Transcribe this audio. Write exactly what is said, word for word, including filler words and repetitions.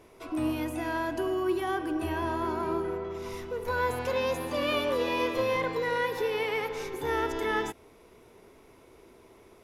Не задуй огня, воскресенье вербное, завтра...